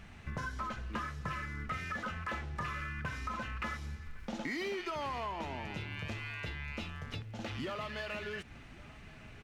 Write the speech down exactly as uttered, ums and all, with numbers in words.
Idon! Ja la mera luz.